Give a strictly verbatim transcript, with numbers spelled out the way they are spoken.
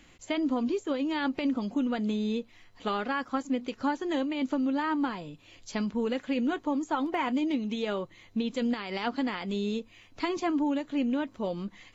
เส้นผมที่สวยงามเป็นของคุณวันนี้ฟลอร่าคอสเมติกขอเสนอเมนฟอร์มูล่าใหม่แชมพูและครีมนวดผมสองแบบในหนึ่งเดียวมีจำหน่ายแล้วขณะนี้ทั้งแชมพูและครีมนวดผม